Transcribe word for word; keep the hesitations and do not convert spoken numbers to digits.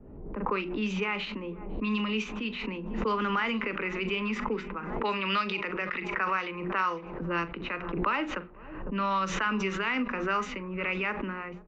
Такой изящный, минималистичный, словно маленькое произведение искусства. Помню, многие тогда критиковали металл за отпечатки пальцев, но сам дизайн казался невероятно